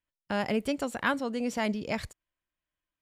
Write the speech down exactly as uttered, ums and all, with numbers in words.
Uh, en ik denk dat er een aantal dingen zijn die echt